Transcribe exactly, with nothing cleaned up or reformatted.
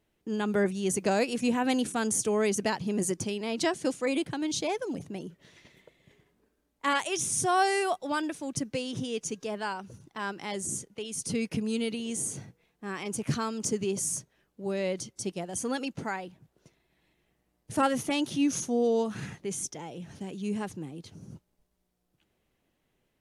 a number of years ago. If you have any fun stories about him as a teenager, feel free to come and share them with me. Uh, it's so wonderful to be here together um, as these two communities uh, and to come to this word together. So let me pray. Father, thank you for this day that you have made.